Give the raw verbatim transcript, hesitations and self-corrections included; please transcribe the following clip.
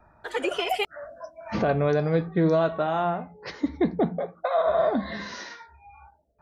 तन्मय तन्मय चूहा था।